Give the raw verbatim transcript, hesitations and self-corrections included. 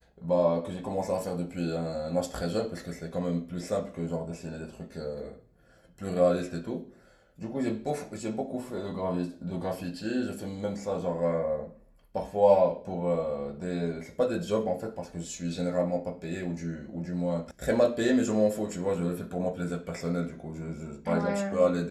Bah, que j'ai commencé à faire depuis un âge très jeune, parce que c'est quand même plus simple que genre dessiner des trucs euh, plus réalistes et tout. Du coup, j'ai beaucoup, j'ai beaucoup fait de, gravi- de graffiti, j'ai fait même ça genre euh, parfois pour euh, des... C'est pas des jobs en fait, parce que je suis généralement pas payé, ou du, ou du moins très mal payé, mais je m'en fous, tu vois, je le fais pour mon plaisir personnel, du coup. Je, je- par exemple, je Ouais. peux aller